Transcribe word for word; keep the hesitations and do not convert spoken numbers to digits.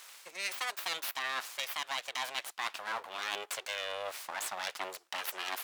They said some stuff. They said, like, he doesn't expect Rogue One to do Force Awakens business.